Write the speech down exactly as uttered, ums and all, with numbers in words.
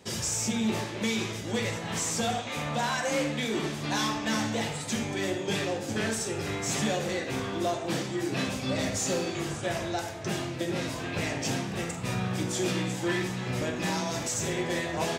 See me with somebody new. I'm not that stupid little person, still in love with you. And so you felt like doing it, and you to be free. But now I'm saving all